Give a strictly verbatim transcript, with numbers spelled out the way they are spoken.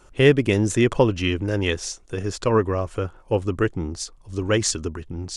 Here begins the apology of Nennius, the historiographer of the Britons, of the race of the Britons.